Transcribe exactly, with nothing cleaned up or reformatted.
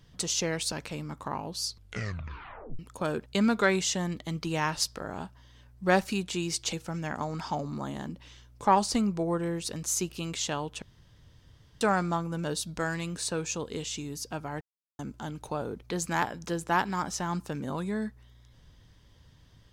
to sheriffs I came across. Quote, immigration and diaspora, refugees chased from their own homeland, crossing borders and seeking shelter, are among the most burning social issues of our time, unquote. Does that, does that not sound familiar?